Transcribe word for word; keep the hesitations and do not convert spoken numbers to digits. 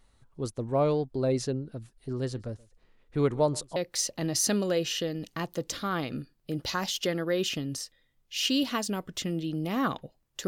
was the royal blazon of Elizabeth, who had once... ...and assimilation at the time, in past generations, she has an opportunity now to